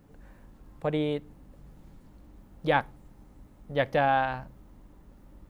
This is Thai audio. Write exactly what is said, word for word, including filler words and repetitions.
พอดีอยากอยากจะ